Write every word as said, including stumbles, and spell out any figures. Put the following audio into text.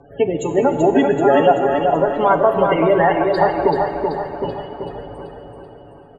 कि बेचोगे ना वो भी बिक जाएगा अगर तुम्हारे पास मटेरियल है अच्छा तो।